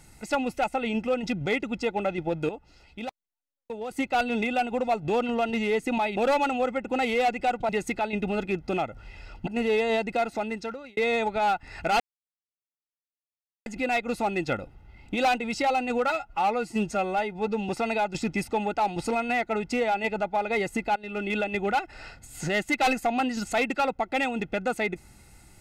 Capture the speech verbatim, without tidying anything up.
వర్షం వస్తే అసలు ఇంట్లో నుంచి బయటకు వచ్చేయకుండా ఈ పొద్దు ఇలా ఓసీ కాలనీ నీళ్ళని కూడా వాళ్ళు దూరంలో అన్ని చేసి మా మరో మనం మొరపెట్టుకున్న ఏ అధికారు ఎస్సీ కాలనీ ఇంటి ముందరికి ఇస్తున్నారు. ఏ అధికారు స్పందించడు, ఏ ఒక రాజకీయ నాయకుడు స్పందించాడు. ఇలాంటి విషయాలన్నీ కూడా ఆలోచించాలా. ఇప్పుడు ముసలన్న గారి దృష్టికి తీసుకొని పోతే ఆ ముసలన్నే అక్కడ వచ్చి అనేక దఫాలుగా ఎస్సీ కాలనీలో నీళ్ళన్నీ కూడా ఎస్సీ కాలనీకి సంబంధించిన సైడ్ కాలు పక్కనే ఉంది, పెద్ద సైడ్